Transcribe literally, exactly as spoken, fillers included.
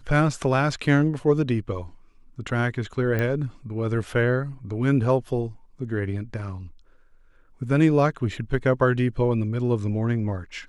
Past the last cairn before the depot. The track is clear ahead, the weather fair, the wind helpful, the gradient down. With any luck, we should pick up our depot in the middle of the morning march.